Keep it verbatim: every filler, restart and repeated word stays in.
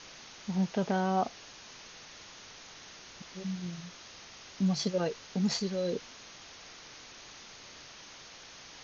本当だ。うん。面白い。面白い。